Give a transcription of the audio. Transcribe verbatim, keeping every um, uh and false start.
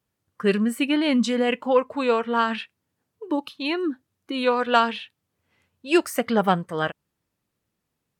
Kırmızı gelinciler korkuyorlar. Bu kim diyorlar. Yüksek lavantalar